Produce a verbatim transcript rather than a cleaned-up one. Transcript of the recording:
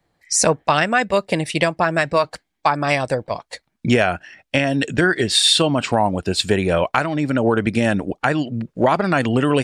So buy my book, and if you don't buy my book, buy my other book. Yeah, and there is so much wrong with this video. I don't even know where to begin. I, Robin and I literally